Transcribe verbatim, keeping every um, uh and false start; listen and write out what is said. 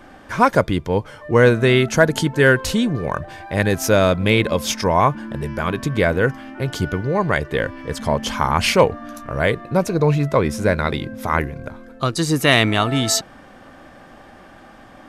Hakka people, where they try to keep their tea warm, and it's uh, made of straw, and they bound it together and keep it warm right there. It's called 茶寿 All right? 那这个东西到底是在哪里发源的？哦，这是在苗栗